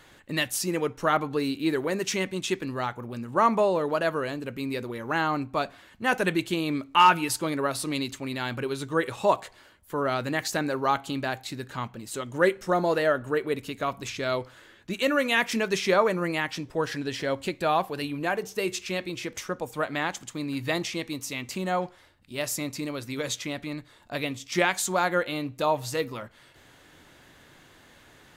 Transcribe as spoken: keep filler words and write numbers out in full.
and that Cena would probably either win the championship and Rock would win the Rumble or whatever. It ended up being the other way around, but not that it became obvious going into WrestleMania twenty-nine, but it was a great hook for uh, the next time that Rock came back to the company. So a great promo there, a great way to kick off the show. The in-ring action of the show, in-ring action portion of the show, kicked off with a United States Championship triple threat match between the then champion Santino, yes, Santino was the U S champion, against Jack Swagger and Dolph Ziggler.